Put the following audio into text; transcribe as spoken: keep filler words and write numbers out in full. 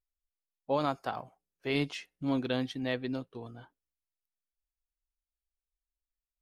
O Natal, verde numa grande neve noturna.